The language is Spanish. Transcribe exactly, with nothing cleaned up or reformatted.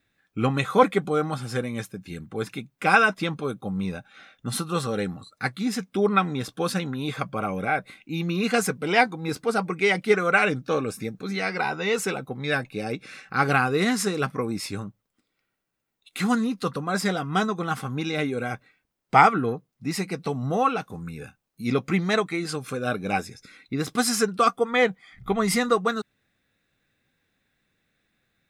Lo mejor que podemos hacer en este tiempo es que cada tiempo de comida nosotros oremos. Aquí se turnan mi esposa y mi hija para orar. Y mi hija se pelea con mi esposa porque ella quiere orar en todos los tiempos y agradece la comida que hay, agradece la provisión. Qué bonito tomarse la mano con la familia y orar. Pablo dice que tomó la comida y lo primero que hizo fue dar gracias. Y después se sentó a comer, como diciendo, bueno,